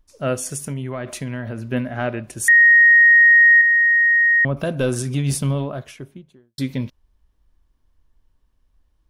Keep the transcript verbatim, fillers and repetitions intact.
a system U I tuner has been added to. What that does is give you some little extra features. You can